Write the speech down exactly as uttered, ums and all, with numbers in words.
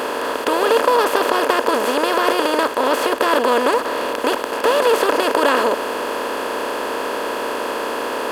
टोलीको असफलताको जिम्मेवारी लिन अस्वीकार गर्नु निकै रिस उठ्ने कुरा हो।